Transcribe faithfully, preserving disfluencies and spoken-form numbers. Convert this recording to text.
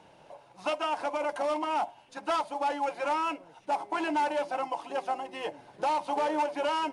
زه دا خبره کومه چې دا صوبایي وزیران د خپلې نارې سره مخلصه نه دي. دا صوبایي وزیران